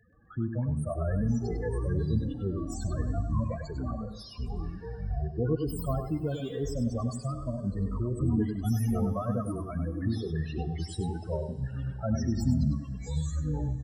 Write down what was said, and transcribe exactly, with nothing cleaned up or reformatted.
Click on Find and More in der Trainingszeit Arbeitete. Der British-Zweitliga-Duell am Samstag war in den Kurven mit Anhängern weiter auf eine Führungsrichtung gezogen worden. Anschließend